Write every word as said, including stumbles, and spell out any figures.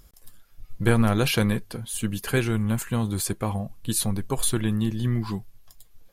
Bernard Lachanette subit très jeune l'influence de ses parents qui sont des porcelainiers limougeauds.